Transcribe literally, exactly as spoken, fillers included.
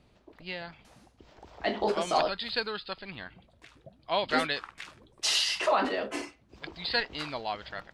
Yeah. And all the um, solid. I thought you said there was stuff in here. Oh, found it. Come on, dude. You said in the lava trap.